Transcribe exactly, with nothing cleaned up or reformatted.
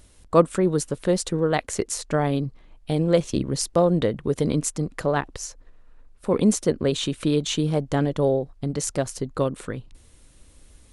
Godfrey was the first to relax its strain, and Letty responded with an instant collapse. For instantly she feared she had done it all and disgusted Godfrey.